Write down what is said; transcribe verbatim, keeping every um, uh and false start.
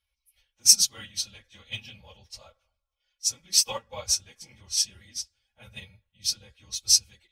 This is where you select your engine model type. Simply start by selecting your series, and then you select your specific